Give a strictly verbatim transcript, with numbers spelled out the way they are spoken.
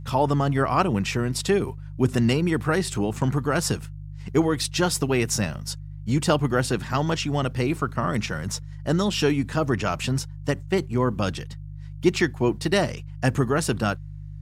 Call them on your auto insurance too with the Name Your Price tool from Progressive. It works just the way it sounds. You tell Progressive how much you want to pay for car insurance, and they'll show you coverage options that fit your budget. Get your quote today at progressive dot com.